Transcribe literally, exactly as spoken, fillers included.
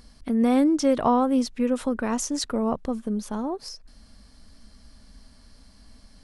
And then did all these beautiful grasses grow up of themselves?